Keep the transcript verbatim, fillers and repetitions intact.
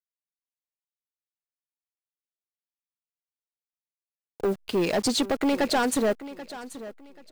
okay, अच्छा चिपकने का चांस रखने का चांस रखने का